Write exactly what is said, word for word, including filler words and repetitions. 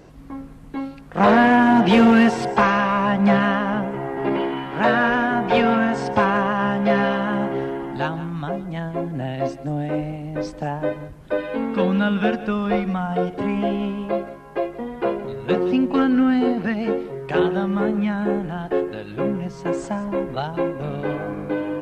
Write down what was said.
Radio España, Radio España, la mañana es nuestra, con Alberto y Maitri, de cinco a nueve, cada mañana, de lunes a sábado.